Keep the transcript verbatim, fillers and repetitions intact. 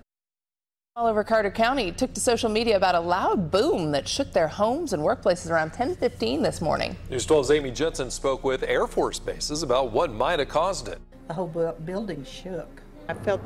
All over Carter County took to social media about a loud boom that shook their homes and workplaces around ten fifteen this morning. News twelve's Amy Jensen spoke with Air Force bases about what might have caused it. The whole building shook. I felt